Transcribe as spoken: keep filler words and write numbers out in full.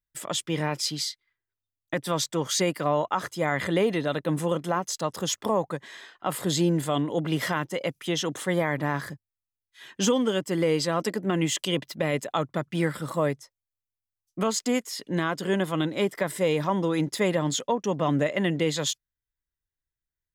of aspiraties. Het was toch zeker al acht jaar geleden dat ik hem voor het laatst had gesproken, afgezien van obligate appjes op verjaardagen. Zonder het te lezen had ik het manuscript bij het oud papier gegooid. Was dit, na het runnen van een eetcafé, handel in tweedehands autobanden en een desast...